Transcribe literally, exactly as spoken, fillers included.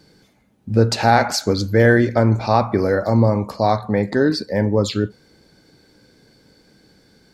The tax was very unpopular among clockmakers and was repealed.